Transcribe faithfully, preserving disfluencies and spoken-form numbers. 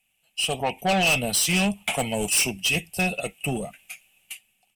sobre el qual la nació com a subjecte actua.